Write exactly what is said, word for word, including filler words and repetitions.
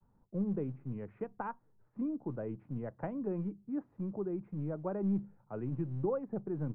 um da etnia Chetá, cinco da etnia Caingangue e cinco da etnia Guarani, além de dois representantes